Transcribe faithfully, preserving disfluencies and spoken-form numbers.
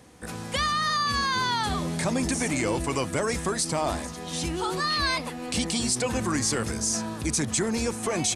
Go! Coming to video for the very first time. Hold on! Kiki's Delivery Service. It's a journey of friendship.